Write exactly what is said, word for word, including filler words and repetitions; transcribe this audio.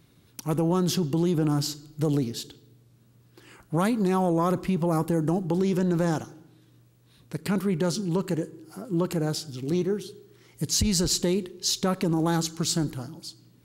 are the ones who believe in us the least. Right now, a lot of people out there don't believe in Nevada. The country doesn't look at it, uh, look at us as leaders. It sees a state stuck in the last percentiles.